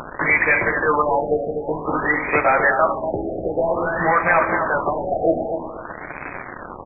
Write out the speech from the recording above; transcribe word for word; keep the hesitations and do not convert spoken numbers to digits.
कहते हुए गुरु जी बता देता हूँ। मोड़ में आपको कहता हूँ